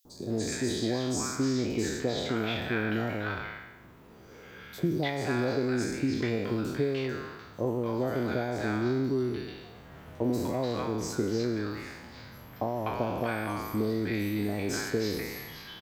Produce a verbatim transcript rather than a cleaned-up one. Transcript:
And it's just one scene of destruction after another. two thousand Lebanese people have been killed, over eleven thousand wounded, almost all of them civilians, all by bombs made in the United States.